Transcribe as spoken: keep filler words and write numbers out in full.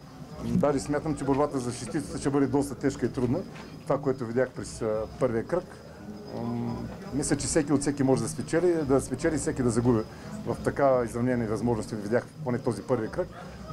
Даже смятам, че борбата за шестицата ще бъде доста тежка и трудна. Това, което видях през първия кръг, мисля, че всеки от всеки може да спечели, да спечели, всеки да загуби. В така изравнени възможности видях поне този първи кръг.